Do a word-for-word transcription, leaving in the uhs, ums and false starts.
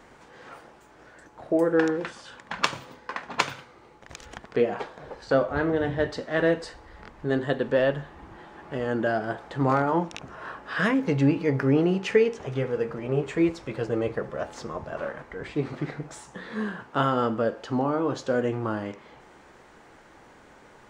quarters. But yeah, so I'm gonna head to edit and then head to bed. And uh, tomorrow, hi, did you eat your greenie treats? I give her the greenie treats because they make her breath smell better after she pukes. Uh, but tomorrow is starting my